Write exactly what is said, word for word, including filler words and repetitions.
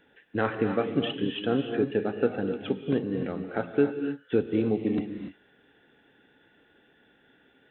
Nach dem Waffenstillstand führte Wasser seine Truppen in den Raum Kassel zur Demobilisierung.